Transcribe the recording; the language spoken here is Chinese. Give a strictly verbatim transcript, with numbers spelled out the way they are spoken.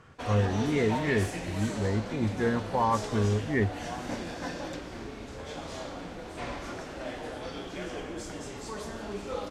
耳叶月菊为杜鹃花科月菊